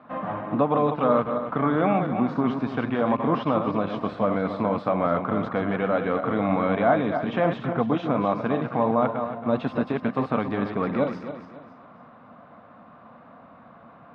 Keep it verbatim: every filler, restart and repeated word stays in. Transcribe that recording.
Доброе утро, Крым. Вы слышите Сергея Макрушина. Это значит, что с вами снова самое крымское в мире радио Крым Реалии. Встречаемся, как обычно, на средних волнах на частоте пятьсот сорок девять килогерц.